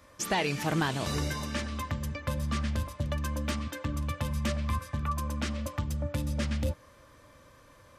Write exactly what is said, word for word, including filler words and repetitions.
Estar informado.